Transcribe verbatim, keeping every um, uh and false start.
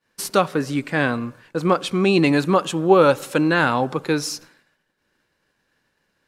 stuff as you can, as much meaning, as much worth for now, because